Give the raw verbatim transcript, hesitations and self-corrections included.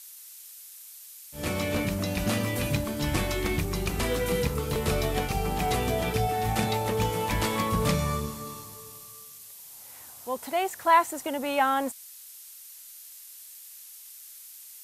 Well, today's class is going to be on